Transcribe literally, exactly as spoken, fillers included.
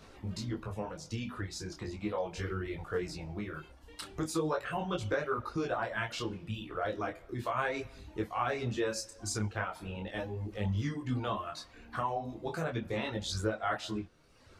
your performance decreases because you get all jittery and crazy and weird. But so like, how much better could I actually be, right? Like if I if I ingest some caffeine and and you do not, how what kind of advantage does that actually